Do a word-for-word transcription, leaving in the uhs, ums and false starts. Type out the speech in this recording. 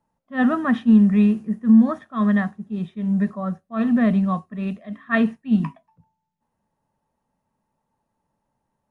Turbomachinery is the most common application because foil bearings operate at high speed.